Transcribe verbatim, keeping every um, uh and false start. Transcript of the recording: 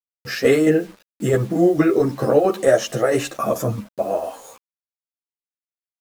Scheel, ihrem Bugel und Grot erst recht auf'm Bauch.